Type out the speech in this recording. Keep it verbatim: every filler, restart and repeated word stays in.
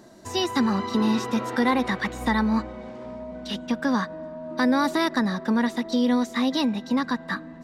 シー様を記念して作られたパティサラも結局はあの鮮やかな赤紫色を再現できなかった。